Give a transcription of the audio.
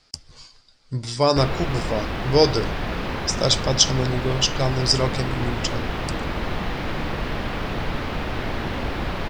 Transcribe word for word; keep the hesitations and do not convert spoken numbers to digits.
Bwa na kubwa, wody! Staś patrzył na niego szklanym wzrokiem i milczał.